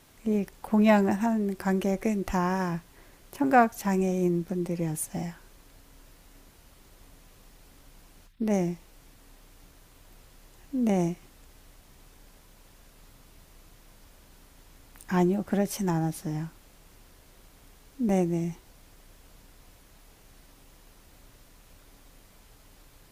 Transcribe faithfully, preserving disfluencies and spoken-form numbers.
이 공양한 관객은 다 청각장애인 분들이었어요. 네, 네. 아니요, 그렇진 않았어요. 네네.